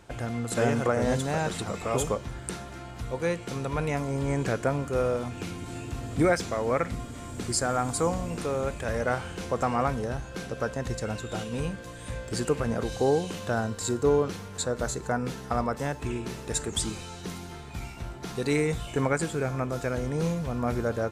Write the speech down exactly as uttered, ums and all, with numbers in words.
dan menurut saya pelayanannya juga bagus kok. Oke teman-teman yang ingin datang ke U S Power bisa langsung ke daerah Kota Malang ya, tepatnya di Jalan Sutami. Di situ banyak ruko dan di situ saya kasihkan alamatnya di deskripsi. Jadi terima kasih sudah menonton channel ini. Mohon maaf bila ada